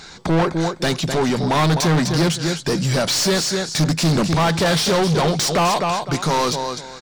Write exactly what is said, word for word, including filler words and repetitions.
Thank you for your monetary gifts that you have sent to the Kingdom Podcast Show. Don't stop, because